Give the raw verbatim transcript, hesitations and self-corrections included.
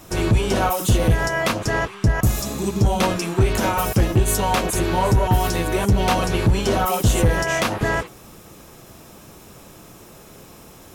We out here. Good morning, wake up and do something more on it. Get money, we out here.